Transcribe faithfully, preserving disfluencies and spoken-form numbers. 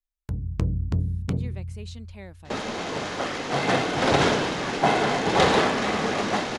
And your vexation terrifies you.